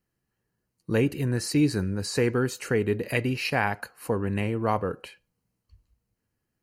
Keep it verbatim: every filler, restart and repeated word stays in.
Late in the season the Sabres traded Eddie Shack for Rene Robert.